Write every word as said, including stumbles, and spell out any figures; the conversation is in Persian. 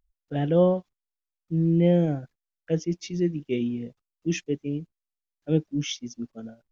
بلا؟ نه، قضیه چیز دیگه ایه. گوش بدین، همه گوش تیز میکنن.